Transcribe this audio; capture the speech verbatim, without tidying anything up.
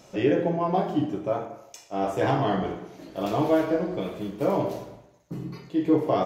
A madeira é como uma maquita, tá? A serra mármore. Ela não vai até no canto. Então, o que que eu faço?